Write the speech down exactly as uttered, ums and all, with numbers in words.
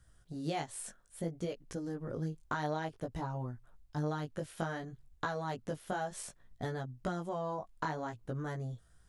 "Yes," said Dick deliberately. "I like the power. I like the fun. I like the fuss. And above all, I like the money."